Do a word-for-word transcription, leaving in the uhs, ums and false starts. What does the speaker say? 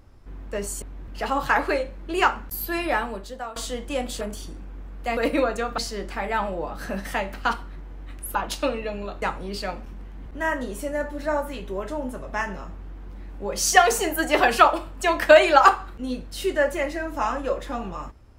的响，然后还会亮。虽然我知道是电池问题，但所以我就是它让我很害怕，把秤扔了，响一声。那你现在不知道自己多重怎么办呢？我相信自己很瘦就可以了。你去的健身房有秤吗？